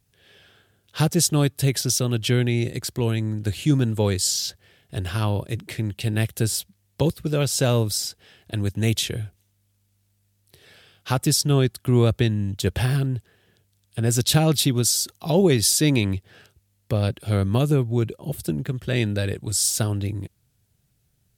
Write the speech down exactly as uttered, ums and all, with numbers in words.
Hatisnoit takes us on a journey exploring the human voice and how it can connect us both with ourselves and with nature. Hatisnoit grew up in Japan, and as a child she was always singing, but her mother would often complain that it was sounding